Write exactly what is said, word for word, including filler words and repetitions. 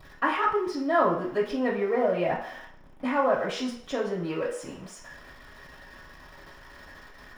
I happen to know that the King of Euralia. However, she's chosen you, it seems.